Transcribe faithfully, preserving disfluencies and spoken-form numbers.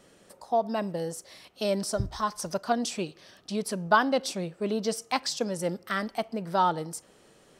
CORB members in some parts of the country due to banditry, religious extremism and ethnic violence.